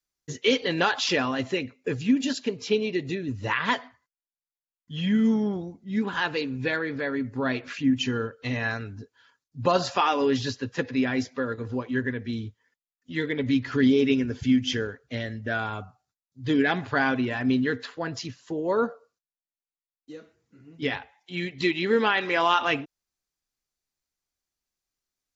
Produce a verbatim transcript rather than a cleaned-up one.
it in a nutshell. I think if you just continue to do that, you you have a very, very bright future, and BuzzFollow is just the tip of the iceberg of what you're going to be you're going to be creating in the future. And uh, dude, I'm proud of you. I mean, you're twenty-four. Yep. Mm-hmm. Yeah. You, dude, you remind me a lot like